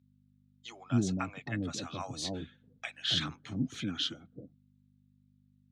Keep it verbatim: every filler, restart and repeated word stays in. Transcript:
Jonas angelt etwas heraus. Eine Shampooflasche.